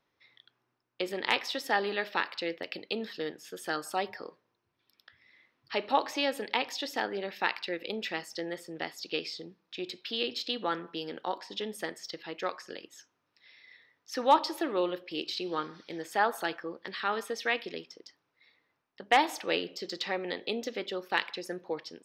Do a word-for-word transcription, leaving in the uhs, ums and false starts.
is an extracellular factor that can influence the cell cycle. Hypoxia is an extracellular factor of interest in this investigation due to P H D one being an oxygen-sensitive hydroxylase. So what is the role of P H D one in the cell cycle and how is this regulated? The best way to determine an individual factor's importance